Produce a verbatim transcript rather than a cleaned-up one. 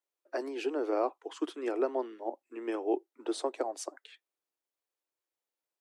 Annie Genevard pour soutenir l'amendement numéro deux cent quarante-cinq.